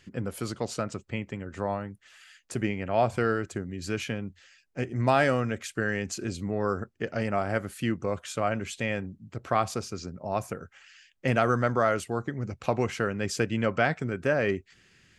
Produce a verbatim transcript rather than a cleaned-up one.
in the physical sense of painting or drawing, to being an author, to a musician. My own experience is more, you know, I have a few books, so I understand the process as an author. And I remember I was working with a publisher and they said, you know, back in the day,